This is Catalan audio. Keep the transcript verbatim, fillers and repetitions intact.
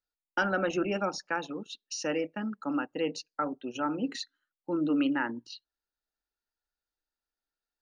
En la majoria dels casos s'hereten com a trets autosòmics condominants.